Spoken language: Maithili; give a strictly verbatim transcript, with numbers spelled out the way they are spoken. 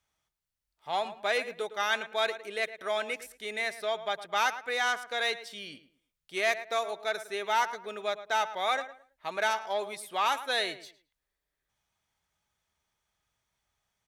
हम पैघ दोकान पर इलेक्ट्रॉनिक्स कीनयसँ बचबाक प्रयास करैत छी किएक तँ ओकर सेवाक गुणवत्ता पर हमरा अविश्वास अछि।